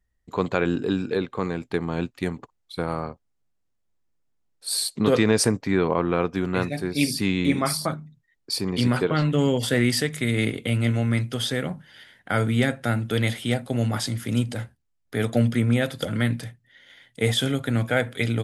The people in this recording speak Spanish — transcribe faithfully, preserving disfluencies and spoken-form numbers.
contar el, el, el- con el tema del tiempo. O sea, s- no To- tiene sentido hablar de un exacto. antes Y, y si, más, cua- si ni y más siquiera es. cuando se dice que en el momento cero había tanto energía como masa infinita, pero comprimida totalmente. Eso es lo que no cabe, es lo